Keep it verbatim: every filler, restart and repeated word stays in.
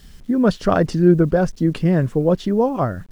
You must try to do the best you can for what you are.